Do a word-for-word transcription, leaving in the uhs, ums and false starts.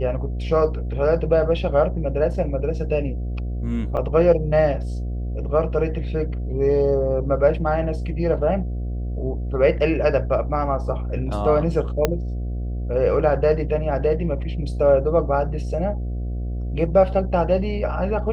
يعني كنت شاطر، طلعت بقى يا باشا غيرت مدرسة لمدرسة تانية، امم. هتغير الناس، اتغير طريقة الفكر، إيه، ما بقاش معايا ناس كتيرة فاهم. و- فبقيت قليل الأدب بقى بمعنى صح، المستوى اه. نزل خالص. إيه، أولى إعدادي تانية إعدادي مفيش مستوى، يا دوبك بعدي السنة. جيت بقى في تالتة إعدادي عايز